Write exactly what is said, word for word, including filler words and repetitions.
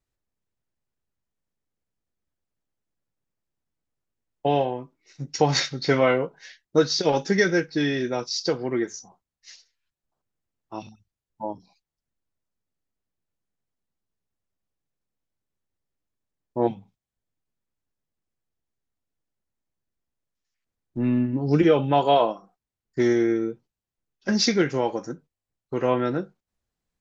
어, 도와줘, 제발요. 나 진짜 어떻게 해야 될지 나 진짜 모르겠어. 아, 어, 어. 음, 우리 엄마가 그 한식을 좋아하거든? 그러면은